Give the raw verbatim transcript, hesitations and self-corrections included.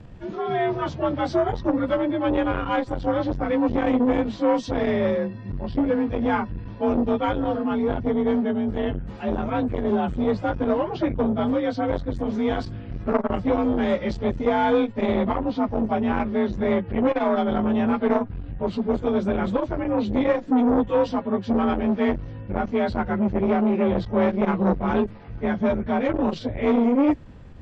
Dentro de unas cuantas horas, concretamente mañana a estas horas, estaremos ya inmersos, eh, posiblemente ya con total normalidad, evidentemente, el arranque de la fiesta. Te lo vamos a ir contando, ya sabes que estos días, programación eh, especial, te vamos a acompañar desde primera hora de la mañana, pero por supuesto desde las doce menos diez minutos aproximadamente, gracias a Carnicería Miguel Escuer y a Agropal, te acercaremos el inicio